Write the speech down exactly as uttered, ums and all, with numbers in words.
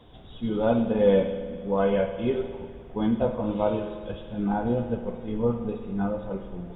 ciudad de Guayaquil cuenta con varios escenarios deportivos destinados al fútbol.